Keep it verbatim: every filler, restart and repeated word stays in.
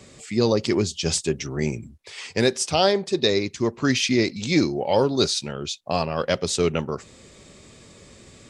feel like it was just a dream. And it's time today to appreciate you, our listeners, on our episode number